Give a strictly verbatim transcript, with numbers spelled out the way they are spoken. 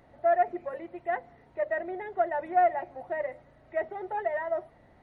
y políticas que terminan con la vida de las mujeres, que son tolerados